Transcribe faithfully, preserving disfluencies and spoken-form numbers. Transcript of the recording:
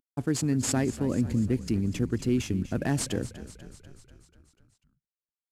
offers an insightful and convicting interpretation of Esther.